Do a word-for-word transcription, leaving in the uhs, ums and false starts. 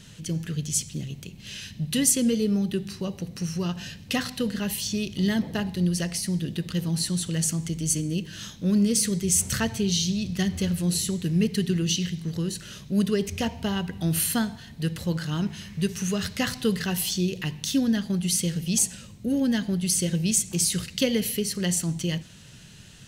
en pluridisciplinarité. Deuxième élément de poids pour pouvoir cartographier l'impact de nos actions de, de prévention sur la santé des aînés, on est sur des stratégies d'intervention, de méthodologie rigoureuse, où on doit être capable, en fin de programme, de pouvoir cartographier à qui on a rendu service, où on a rendu service et sur quel effet sur la santé.